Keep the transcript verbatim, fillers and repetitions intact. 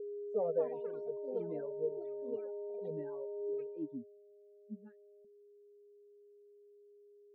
saw there in terms of female roles, female sort of agency.